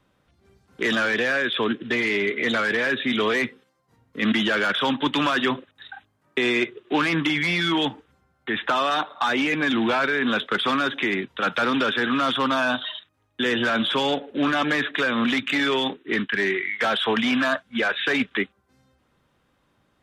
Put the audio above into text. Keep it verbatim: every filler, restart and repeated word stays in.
en la vereda de, Sol, de, en la vereda de Siloé, en Villagarzón, Putumayo, eh, un individuo que estaba ahí en el lugar, en las personas que trataron de hacer una zona, les lanzó una mezcla de un líquido entre gasolina y aceite.